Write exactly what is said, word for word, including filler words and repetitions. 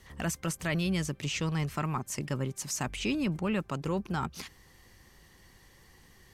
распространения запрещенной информации, говорится в сообщении. Более подробно